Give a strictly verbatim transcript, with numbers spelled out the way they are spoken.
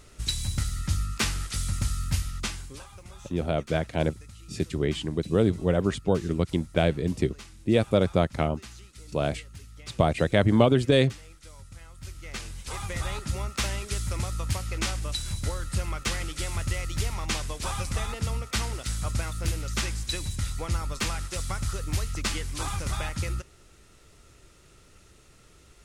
You'll have that kind of situation with really whatever sport you're looking to dive into. the athletic dot com slash spot track. Happy Mother's Day.